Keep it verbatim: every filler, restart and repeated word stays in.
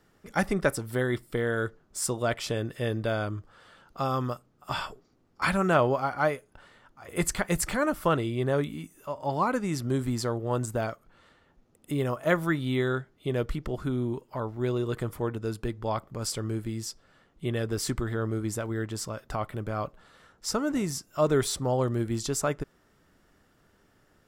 I think that's a very fair selection. And um, um, I don't know. I, I it's it's kind of funny, you know. A lot of these movies are ones that, you know, every year, you know, people who are really looking forward to those big blockbuster movies, you know, the superhero movies that we were just like talking about. Some of these other smaller movies, just like the